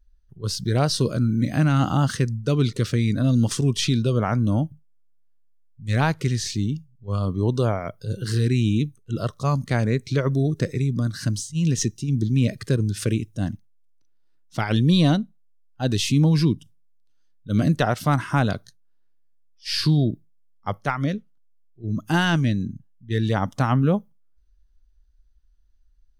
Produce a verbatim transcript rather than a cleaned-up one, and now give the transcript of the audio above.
بس براسه أني أنا آخذ دبل كافيين، أنا المفروض شيل دبل عنه. ميراكلسلي وبوضع غريب الأرقام كانت لعبوا تقريبا خمسين لستين بالمية أكتر من الفريق الثاني. فعلميا هذا الشيء موجود. لما أنت عرفان حالك شو عم تعمل ومآمن باللي عم تعمله،